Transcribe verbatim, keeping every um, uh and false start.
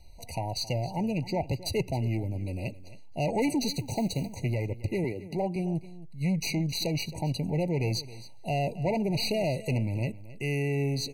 podcaster, I'm going to drop a tip on you in a minute, uh, or even just a content creator, period, blogging, YouTube, social content, whatever it is. Uh, what I'm going to share in a minute is